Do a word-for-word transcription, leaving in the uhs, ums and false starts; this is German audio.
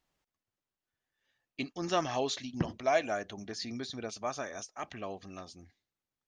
In unserem Haus liegen noch Bleileitungen, deswegen müssen wir das Wasser erst ablaufen lassen.